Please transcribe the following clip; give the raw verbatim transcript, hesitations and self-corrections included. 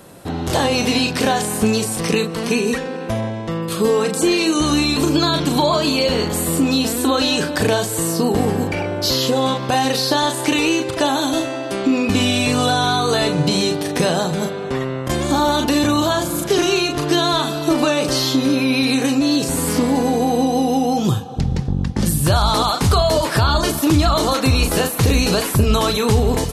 Та й дві красні скрипки поділив на двоє снів своїх красу, що перша скрипка біла лебідка, а друга скрипка вечірній сум. Закохались в нього дві сестри весною.